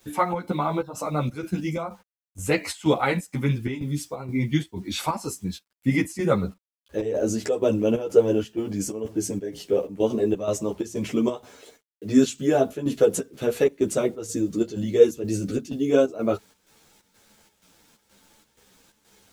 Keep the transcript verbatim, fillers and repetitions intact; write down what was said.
Wir fangen heute mal an mit was anderem. Dritte Liga. sechs zu eins gewinnt Wien Wiesbaden gegen Duisburg. Ich fasse es nicht. Wie geht's dir damit? Ey, also ich glaube, man, man hört es an meiner Stimme, die ist immer noch ein bisschen weg. Ich glaube, am Wochenende war es noch ein bisschen schlimmer. Dieses Spiel hat, finde ich, per- perfekt gezeigt, was diese dritte Liga ist, weil diese dritte Liga ist einfach